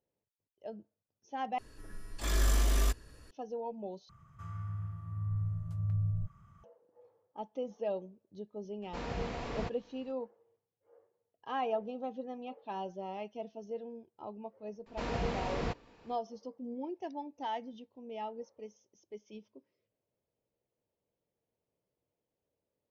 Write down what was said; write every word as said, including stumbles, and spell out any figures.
Eu, sabe, fazer o almoço. A tesão de cozinhar. Eu prefiro... Ai, alguém vai vir na minha casa. Ai, quero fazer um, alguma coisa para agradar. Nossa, eu estou com muita vontade de comer algo espe- específico.